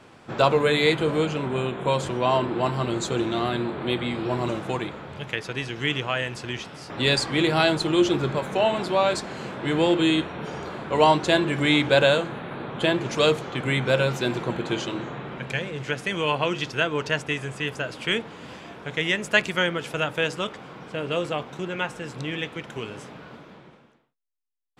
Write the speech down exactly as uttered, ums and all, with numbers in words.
Double radiator version will cost around one hundred thirty-nine, maybe one hundred forty. Okay, so these are really high-end solutions. Yes, really high-end solutions. The performance-wise, we will be around ten degree better, ten to twelve degree better than the competition. Okay, interesting. We'll hold you to that. We'll test these and see if that's true. Okay, Jens, thank you very much for that first look. So those are Cooler Master's new liquid coolers.